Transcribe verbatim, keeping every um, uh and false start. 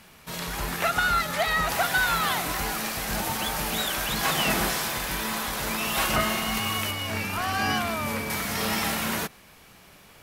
Come on, Jill, come on!